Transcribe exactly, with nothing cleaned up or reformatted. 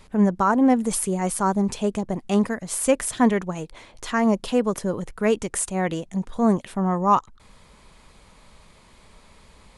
From the bottom of the sea I saw them take up an anchor of six hundred weight, tying a cable to it with great dexterity and pulling it from a rock.